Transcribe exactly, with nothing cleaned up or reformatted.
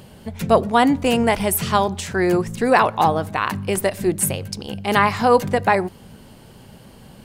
But one thing that has held true throughout all of that is that food saved me. And I hope that by